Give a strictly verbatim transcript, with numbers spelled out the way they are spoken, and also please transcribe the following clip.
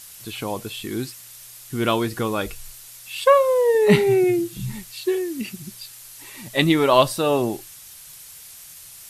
to show all the shoes, he would always go like, sheesh, sheesh. And he would also